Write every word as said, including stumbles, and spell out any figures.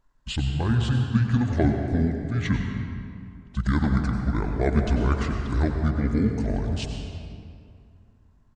This amazing beacon of hope called Vision. Together we can put our love into action to help people of all kinds